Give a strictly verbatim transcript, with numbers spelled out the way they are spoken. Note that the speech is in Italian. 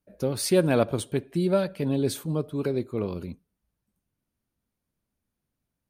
sia nella prospettiva che nelle sfumature dei colori.